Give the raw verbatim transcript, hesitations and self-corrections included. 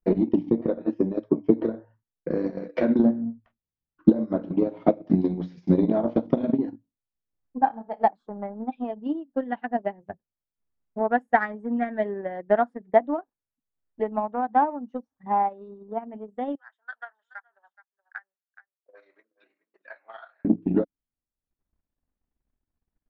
تجديد الفكره بحيث ان هي تكون فكره آه كامله لما تجيها لحد من المستثمرين يعرف يقتنع بيها. لا ما تقلقش من الناحيه دي، كل حاجه جاهزه، هو بس عايزين نعمل دراسه جدوى للموضوع ده ونشوف هيعمل ازاي عشان نقدر نشرح له. الانواع